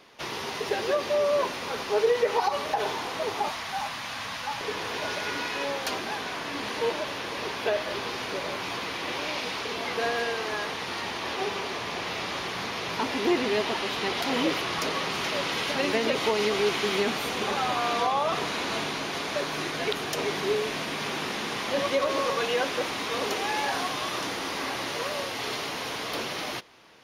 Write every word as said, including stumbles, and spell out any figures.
А куда ребята пошли? Далеко не будет идет. Девушка заболела.